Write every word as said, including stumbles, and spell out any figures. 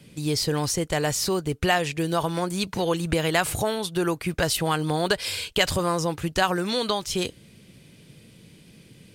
L'Allié se lançait à l'assaut des plages de Normandie pour libérer la France de l'occupation allemande. quatre-vingts ans plus tard, le monde entier